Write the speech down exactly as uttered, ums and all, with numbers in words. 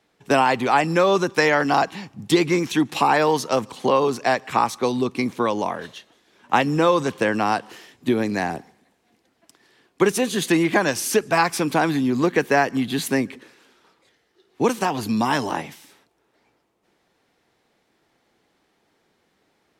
than I do. I know that they are not digging through piles of clothes at Costco looking for a large. I know that they're not doing that. But it's interesting, you kind of sit back sometimes and you look at that and you just think, what if that was my life?